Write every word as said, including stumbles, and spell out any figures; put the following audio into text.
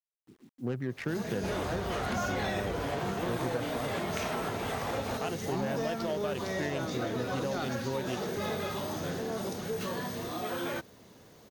live your truth and live your best life. Honestly, man, life's all about experiences, and if you don't enjoy the experience,